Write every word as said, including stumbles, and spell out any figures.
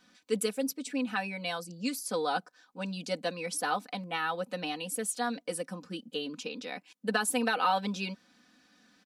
The difference between how your nails used to look when you did them yourself and now with the Mani system is a complete game changer. The best thing about Olive and June